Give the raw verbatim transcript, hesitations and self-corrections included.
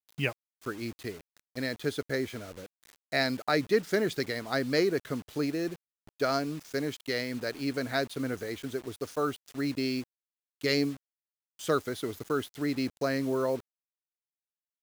yep. for E T in anticipation of it. And I did finish the game. I made a completed, done, finished game that even had some innovations. It was the first three D game surface. It was the first three D playing world.